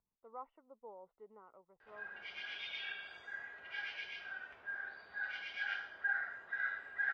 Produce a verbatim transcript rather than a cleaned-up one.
The rush of the bulls did not overthrow him.